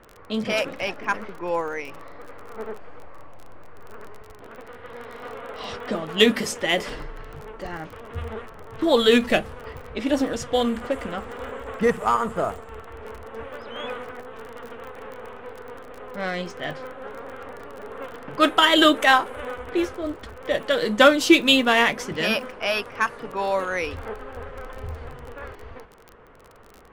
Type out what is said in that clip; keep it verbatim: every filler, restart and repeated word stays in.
Pick a category. Oh god, Luca's dead. Damn. Poor Luca. If he doesn't respond quick enough. Give answer. Oh, he's dead. Goodbye, Luca. Please don't, don't, don't shoot me by accident. Pick a category.